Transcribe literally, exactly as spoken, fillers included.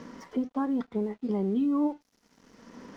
في طريقنا إلى نيو